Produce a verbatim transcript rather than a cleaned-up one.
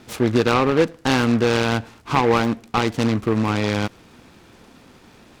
to get out of it, and uh, how I, I can improve my uh,